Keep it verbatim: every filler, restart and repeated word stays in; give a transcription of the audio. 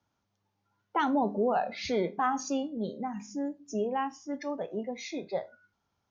大莫古尔是巴西米纳斯吉拉斯州的一个市镇。